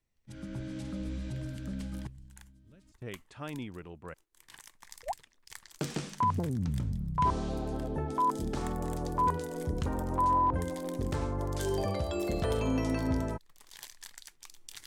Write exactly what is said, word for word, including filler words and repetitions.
Let's take tiny riddle break.